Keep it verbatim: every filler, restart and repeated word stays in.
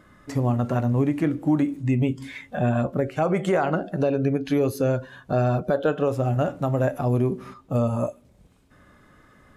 ാണ് താനെന്ന് ഒരിക്കൽ കൂടി ദിമി പ്രഖ്യാപിക്കുകയാണ്. എന്തായാലും ദിമിത്രിയോസ് പെട്രാട്രോസ് ആണ് നമ്മുടെ ആ ഒരു